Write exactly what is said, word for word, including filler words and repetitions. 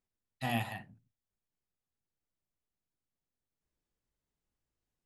হ্যাঁ হ্যাঁ